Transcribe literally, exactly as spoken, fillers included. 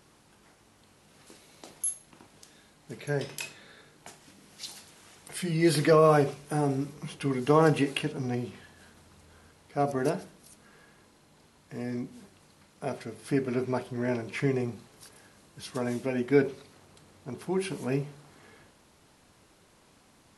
Okay. A few years ago I um, installed a Dynajet kit in the carburetor, and after a fair bit of mucking around and tuning, it's running bloody good. Unfortunately,